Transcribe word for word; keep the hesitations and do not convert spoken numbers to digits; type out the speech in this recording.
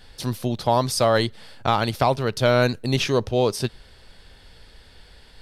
from full time, sorry, uh, and he failed to return. Initial reports